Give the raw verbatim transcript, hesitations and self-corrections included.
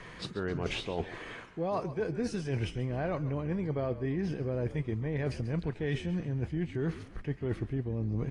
Very much so. Well, th this is interesting. I don't know anything about these, but I think it may have some implication in the future, particularly for people in the